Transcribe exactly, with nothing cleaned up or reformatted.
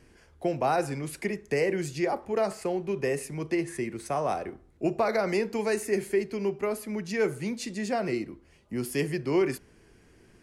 com base nos critérios de apuração do décimo terceiro salário. O pagamento vai ser feito no próximo dia vinte de janeiro e os servidores